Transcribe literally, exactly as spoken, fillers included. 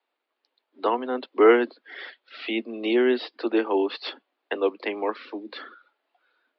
Dominant birds feed nearest to the host and obtain more food.